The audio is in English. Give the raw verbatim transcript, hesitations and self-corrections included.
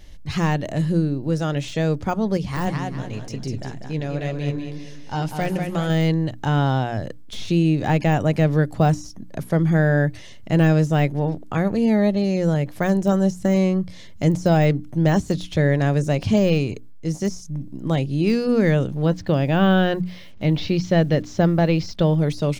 had uh, who was on a show probably had, had money, money to do that. that. You know you what know I mean? What I mean? A friend, uh, friend of mine, uh, she, I got like a request from her, and I was like, well, aren't we already like friends on this thing? And so I messaged her, and I was like, hey, is this like you, or what's going on? And she said that somebody stole her social